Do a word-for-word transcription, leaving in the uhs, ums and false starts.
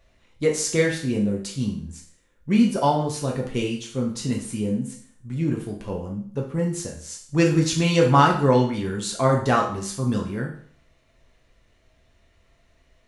yet scarcely in their teens, reads almost like a page from Tennyson's beautiful poem, The Princess, with which many of my girl readers are doubtless familiar.